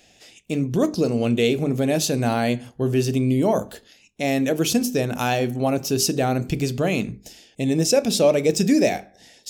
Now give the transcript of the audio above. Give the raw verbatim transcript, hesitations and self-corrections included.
in Brooklyn one day when Vanessa and I were visiting New York. And ever since then, I've wanted to sit down and pick his brain. And in this episode, I get to do that.